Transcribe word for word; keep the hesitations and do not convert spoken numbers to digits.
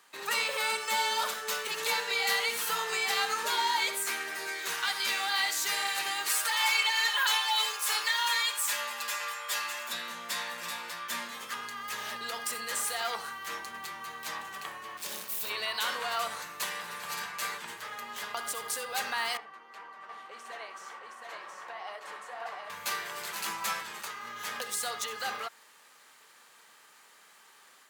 In the cell, feeling unwell. I talked to a man. He said it's, he said it's better to tell him who sold you the blood.